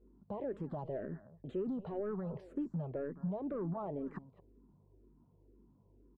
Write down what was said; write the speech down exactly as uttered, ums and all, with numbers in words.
Better together. J D Power ranks Sleep Number number one in